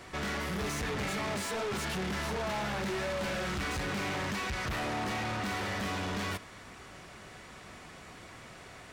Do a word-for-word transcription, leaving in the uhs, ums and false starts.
Missing torsos keep quiet.